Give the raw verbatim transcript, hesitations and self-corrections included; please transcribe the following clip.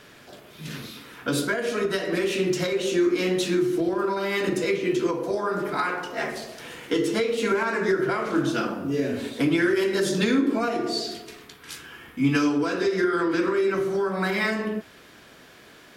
Especially that mission takes you into foreign land. It takes you into a foreign context. It takes you out of your comfort zone. Yes. And you're in this new place. You know, whether you're literally in a foreign land